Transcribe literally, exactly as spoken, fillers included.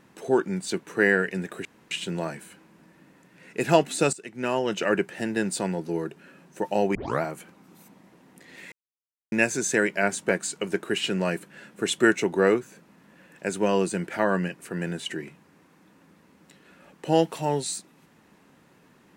importance of prayer in the Christian life. It helps us acknowledge our dependence on the Lord for all we have. Necessary aspects of the Christian life for spiritual growth, as well as empowerment for ministry. Paul calls